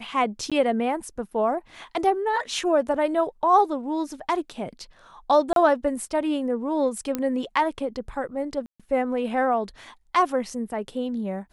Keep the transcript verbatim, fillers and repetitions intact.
had tea at a manse before, and I'm not sure that I know all the rules of etiquette, although I've been studying the rules given in the etiquette department of the Family Herald ever since I came here.